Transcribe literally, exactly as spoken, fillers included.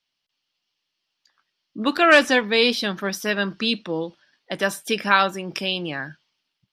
Book a reservation for seven people at a steakhouse in Kenya